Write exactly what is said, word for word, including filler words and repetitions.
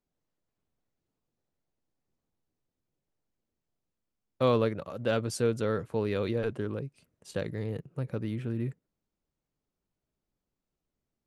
Oh, like no, the episodes aren't fully out yet. They're like staggering it like how they usually do.